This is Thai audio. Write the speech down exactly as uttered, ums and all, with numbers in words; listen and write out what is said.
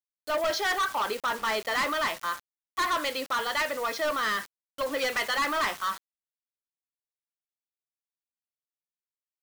แล้ววอเชอร์ถ้าขอรีฟันไปจะได้เมื่อไหร่คะถ้าทำเป็นรีฟันแล้วได้เป็นวอเชอร์มาลงทะเบียนไปจะได้เมื่อไหร่คะ